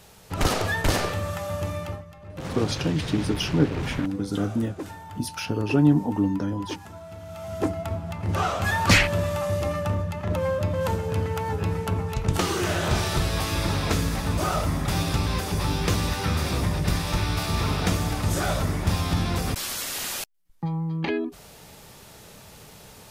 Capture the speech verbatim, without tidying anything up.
Coraz częściej zatrzymywał się bezradnie i z przerażeniem oglądając się.